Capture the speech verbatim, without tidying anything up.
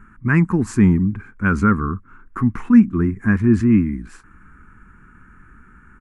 Mankell seemed, as ever, completely at his ease.